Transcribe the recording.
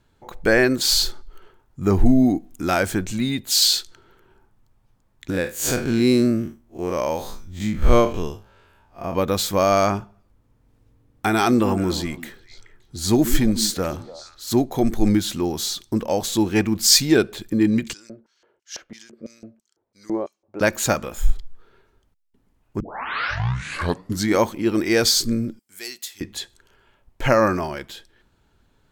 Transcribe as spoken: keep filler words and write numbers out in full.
Bands, The Who, Live at Leeds, Led Zeppelin oder auch Deep Purple. Aber das war eine andere Musik. So finster, so kompromisslos und auch so reduziert in den Mitteln spielten nur Black Sabbath. Und hatten sie auch ihren ersten Welthit, Paranoid.